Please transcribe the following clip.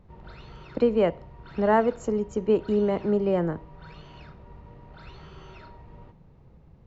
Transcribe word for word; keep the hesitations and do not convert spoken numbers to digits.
привет, нравится ли тебе имя милена